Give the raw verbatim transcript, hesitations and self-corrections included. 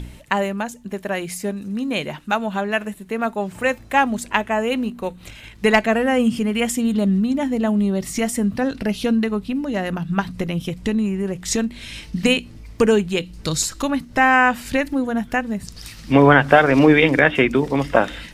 además de tradición minera. Vamos a hablar de este tema con Fred Camus, académico de la carrera de Ingeniería Civil en Minas de la Universidad Central Región de Coquimbo y además máster en Gestión y Dirección de Proyectos. ¿Cómo está, Fred? Muy buenas tardes. Muy buenas tardes, muy bien, gracias. ¿Y tú cómo estás?